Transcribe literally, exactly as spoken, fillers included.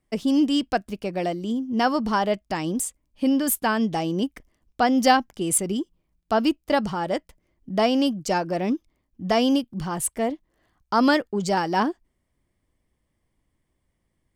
ಹಿಂದಿ ಪತ್ರಿಕೆಗಳಲ್ಲಿ ನವಭಾರತ್ ಟೈಮ್ಸ್, ಹಿಂದೂಸ್ತಾನ್ ದೈನಿಕ್, ಪಂಜಾಬ್ ಕೇಸರಿ, ಪವಿತ್ರ ಭಾರತ್, ದೈನಿಕ್ ಜಾಗರಣ್, ದೈನಿಕ್ ಭಾಸ್ಕರ್, ಅಮರ್ ಉಜಾಲಾ,